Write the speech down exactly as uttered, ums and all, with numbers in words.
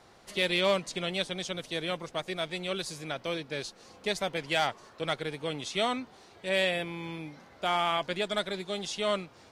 Ευκαιριών, της κοινωνίας των ίσων ευκαιριών, προσπαθεί να δίνει όλες τις δυνατότητες και στα παιδιά των ακριτικών νησιών. Ε, τα παιδιά των ακριτικών νησιών